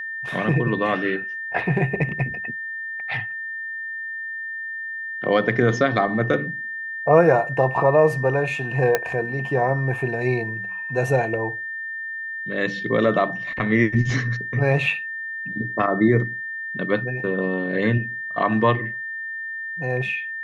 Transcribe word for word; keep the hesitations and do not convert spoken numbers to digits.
هو انا كله ضاع ليه؟ هو ده كده سهل عامة. اه يا طب خلاص بلاش الهاء، خليك يا عم في العين، ده سهل اهو. ماشي، ولد عبد الحميد. ماشي. تعبير. نبات، ماشي. آه، عين عنبر. ماشي.